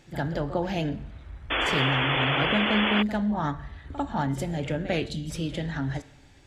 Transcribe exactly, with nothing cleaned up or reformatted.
感到高興。前南韓海軍軍官金話：北韓正係準備二次進行核